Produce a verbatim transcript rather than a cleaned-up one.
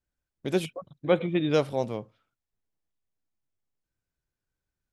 Mais toi, tu sais pas ce que c'est du safran, toi.